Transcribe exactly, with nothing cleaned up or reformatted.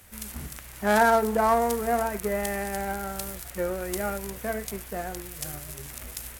Down, down will I get to a young Turkish town.